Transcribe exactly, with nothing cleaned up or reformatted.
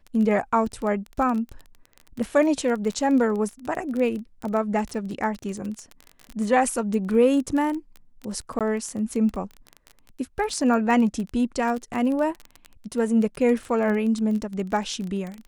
in their outward pomp, the furniture of the chamber was but a grade above that of the artisans. The dress of the great man was coarse and simple. If personal vanity peeped out anywhere, it was in the careful arrangement of the bushy beard.